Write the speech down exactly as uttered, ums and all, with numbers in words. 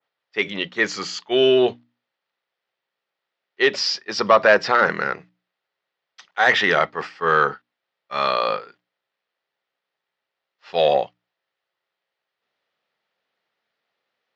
taking your kids to school. It's it's about that time, man. Actually, I prefer uh, fall.